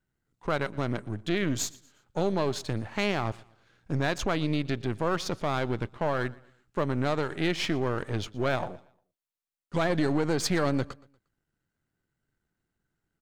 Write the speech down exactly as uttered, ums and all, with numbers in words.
credit limit reduced almost in half, and that's why you need to diversify with a card from another issuer as well. Glad you're with us here on the